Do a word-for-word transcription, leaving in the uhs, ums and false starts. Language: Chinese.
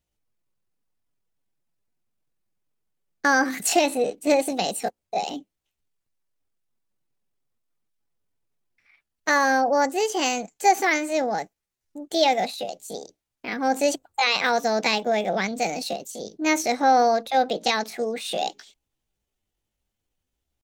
哦，确实，这是没错，对。呃，我之前这算是我第二个学季，然后之前在澳洲待过一个完整的学季，那时候就比较初学。